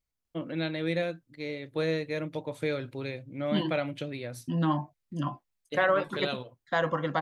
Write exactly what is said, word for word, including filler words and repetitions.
En la nevera que puede quedar un poco feo el puré, no mm. es para muchos días. No, no. Claro, es porque, claro, porque el